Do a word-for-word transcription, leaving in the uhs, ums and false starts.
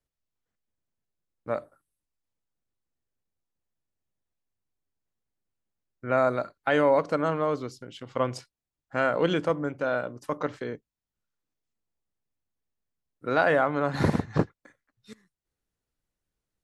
لا لا لا، ايوه هو اكتر نهر ملوث بس مش في فرنسا. ها قول لي، طب انت بتفكر في ايه؟ لا يا عم أنا...